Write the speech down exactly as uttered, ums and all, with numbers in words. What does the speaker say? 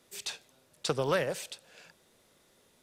to the left,